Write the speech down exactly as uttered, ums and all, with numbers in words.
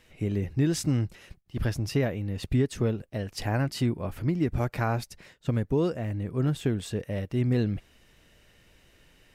Helle Nielsen. De præsenterer en spirituel, alternativ og familiepodcast, som er både er en undersøgelse af det mellem